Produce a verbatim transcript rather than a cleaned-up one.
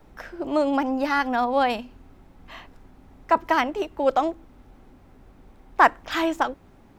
คือมึงมันยากนะเว้ยกับการที่กูต้องตัดใครสัก